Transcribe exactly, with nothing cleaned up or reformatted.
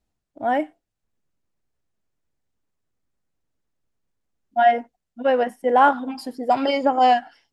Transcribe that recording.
Ouais, ouais, ouais, ouais, c'est largement suffisant. Mais genre, euh,